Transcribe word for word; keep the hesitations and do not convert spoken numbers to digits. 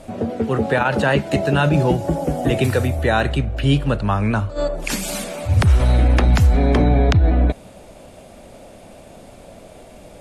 और प्यार चाहे कितना भी हो, लेकिन कभी प्यार की भीख मत मांगना।